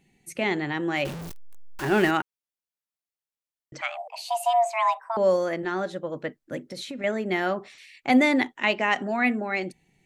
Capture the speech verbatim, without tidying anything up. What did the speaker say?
skin, and I'm like, I don't know. She seems really cool and knowledgeable, but like, does she really know? And then I got more and more into